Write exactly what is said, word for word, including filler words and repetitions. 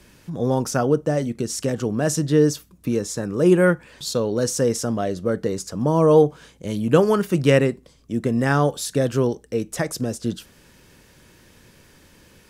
Alongside with that, you could schedule messages via send later. So let's say somebody's birthday is tomorrow and you don't want to forget it. You can now schedule a text message.